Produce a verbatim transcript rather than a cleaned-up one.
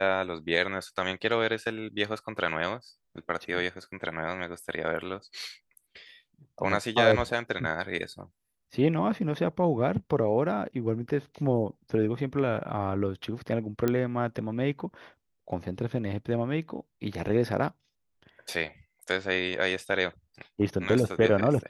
los viernes. También quiero ver es el Viejos contra Nuevos, el partido Viejos contra Nuevos, me gustaría verlos. Aún Como así ya no sé entrenar y eso. Sí, no, así no sea para jugar, por ahora, igualmente es como, te lo digo siempre a, a los chicos que tienen algún problema, tema médico, concéntrate en ese tema médico y ya regresará. Sí, entonces ahí, ahí estaré. Listo, uno de entonces lo estos días espero, ahí ¿no? Lo estaré.